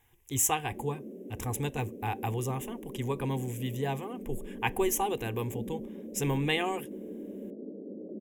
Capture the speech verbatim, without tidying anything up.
il sert à quoi? À transmettre à, à, à vos enfants pour qu'ils voient comment vous viviez avant? Pour, à quoi il sert votre album photo? C'est mon meilleur...